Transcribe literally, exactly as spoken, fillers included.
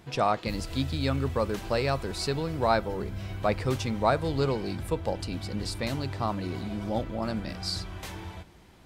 Jock and his geeky younger brother play out their sibling rivalry by coaching rival Little League football teams in this family comedy that you won't want to miss.